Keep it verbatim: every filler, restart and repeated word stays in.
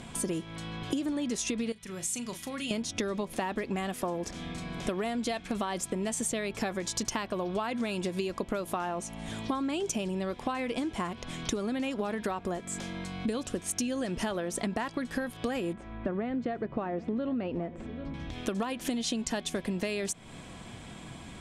capacity, evenly distributed through a single forty inch durable fabric manifold. The Ramjet provides the necessary coverage to tackle a wide range of vehicle profiles, while maintaining the required impact to eliminate water droplets. Built with steel impellers and backward curved blades, the Ramjet requires little maintenance. The right finishing touch for conveyors